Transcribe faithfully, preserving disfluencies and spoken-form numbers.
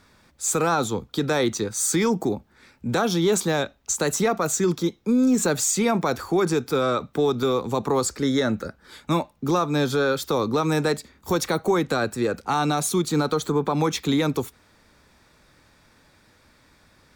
Сразу кидайте ссылку, даже если статья по ссылке не совсем подходит э, под вопрос клиента. Ну, главное же что? Главное дать хоть какой-то ответ, а на сути на то, чтобы помочь клиенту в